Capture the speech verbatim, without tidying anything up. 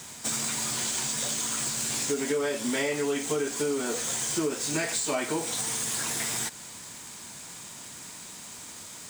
Going to go ahead and manually put it through, a, through its next cycle.